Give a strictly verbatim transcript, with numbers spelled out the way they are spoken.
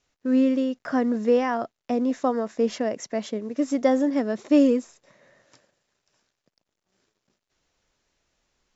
really convey out any form of facial expression because it doesn't have a face.